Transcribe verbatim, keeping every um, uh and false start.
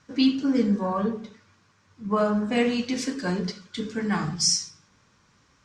The people involved were very difficult to pronounce.